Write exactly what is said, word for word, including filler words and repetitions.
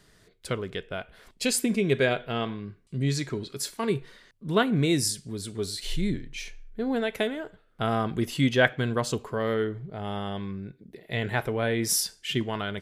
Totally get that. Just thinking about um, musicals, it's funny. Les Mis was was huge. Remember when that came out? Um, with Hugh Jackman, Russell Crowe, um, Anne Hathaway's. She won an